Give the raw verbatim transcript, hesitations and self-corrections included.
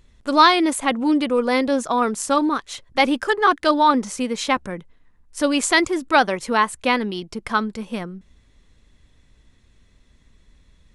The lioness had wounded Orlando's arm so much that he could not go on to see the shepherd, so he sent his brother to ask Ganymede to come to him.